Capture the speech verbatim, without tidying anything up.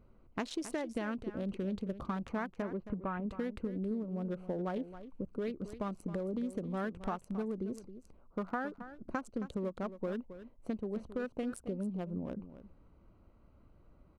As she sat down to enter into the contract that was to bind her to a new and wonderful life, with great responsibilities and large possibilities, her heart, accustomed to look upward, sent a whisper of thanksgiving heavenward.